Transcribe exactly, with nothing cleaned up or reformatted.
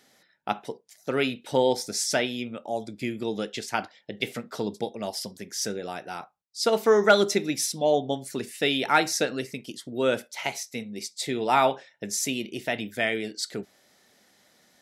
I put three posts the same on Google that just had a different colour button or something silly like that. So for a relatively small monthly fee, I certainly think it's worth testing this tool out and seeing if any variants could